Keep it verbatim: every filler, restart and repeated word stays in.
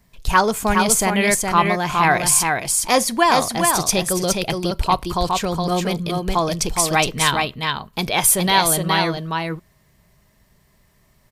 California, California Senator, Senator Kamala, Kamala Harris, Harris, as well as, well as to take as a look, take a at, look the pop at the pop cultural moment, moment in politics, in politics right, now. right now, and S N L and Maya.